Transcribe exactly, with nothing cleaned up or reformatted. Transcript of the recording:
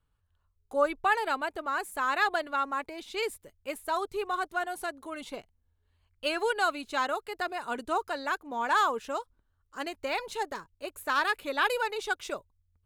કોઈપણ રમતમાં સારા બનવા માટે શિસ્ત એ સૌથી મહત્ત્વનો સદ્ગુણ છે. એવું ન વિચારો કે તમે અડધો કલાક મોડા આવશો અને તેમ છતાં એક સારા ખેલાડી બની શકશો.